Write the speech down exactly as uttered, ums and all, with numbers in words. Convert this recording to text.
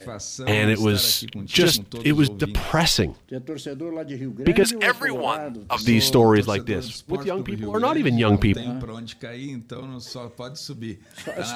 And it was just, it was depressing. Because every one of these stories like this, with young people or not even young people,